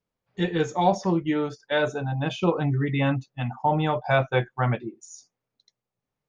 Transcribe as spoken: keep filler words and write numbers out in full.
It is also used as an initial ingredient in homeopathic remedies.